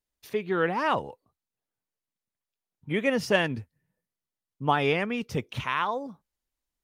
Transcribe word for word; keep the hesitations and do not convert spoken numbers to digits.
figure it out. You're going to send Miami to Cal